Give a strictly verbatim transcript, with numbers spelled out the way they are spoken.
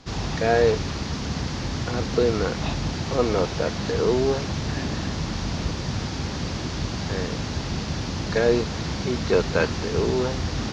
cái apa nak ono tak tahu cái hijau tak tahu